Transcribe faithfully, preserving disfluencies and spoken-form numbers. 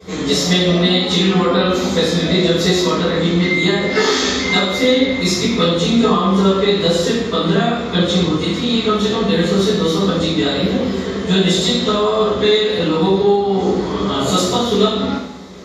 जिसमें हमने chilled water facility जब से इस वाटर हेडिंग में दिया है तब से इसकी पंचिंग जो आमतौर पे दस से पंद्रह पंचिंग होती थी, ये कम से कम डेढ़ सौ से दो सौ पंचिंग जा रही है, जो निश्चित तौर पे लोगों को सस्ता सुलभ